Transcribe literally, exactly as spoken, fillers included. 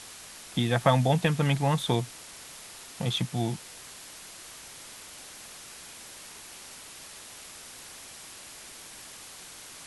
E já faz um bom tempo também que lançou. Mas, tipo,